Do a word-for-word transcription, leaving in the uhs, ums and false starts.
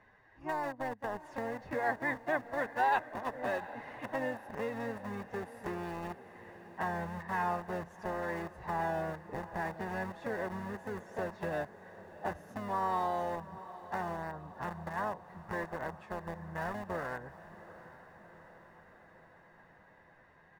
Yeah, I read that story too. I remember that one. And it's, it is neat to see um, how the stories have impacted. I'm sure, I mean, this is such a, a small um, amount compared to, I'm sure, the number